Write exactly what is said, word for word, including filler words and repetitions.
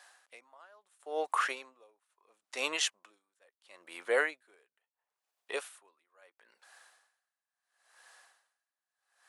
A mild full cream loaf of Danish blue that can be very good if fully ripened.